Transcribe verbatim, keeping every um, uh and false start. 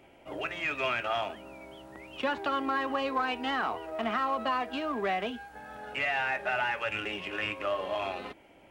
When are you going home? Just on my way right now. And how about you, Reddy? Yeah, I thought I would leisurely go home.